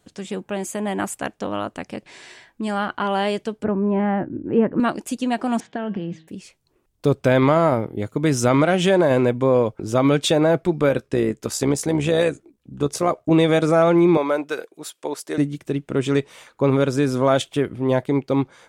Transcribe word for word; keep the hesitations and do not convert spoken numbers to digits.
protože úplně se nenastartovala tak, jak měla, ale je to pro mě, jak, cítím jako nostalgii spíš. To téma jakoby zamražené nebo zamlčené puberty, to si myslím, že je docela univerzální moment u spousty lidí, kteří prožili konverzi, zvlášť v nějakém tom